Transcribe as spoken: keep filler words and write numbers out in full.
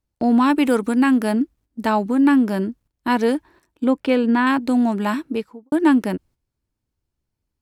अमा बेदरबो नांगोन, दाउबो नांगोन आरो लकेल ना दङब्ला बेखौबो नांगोन।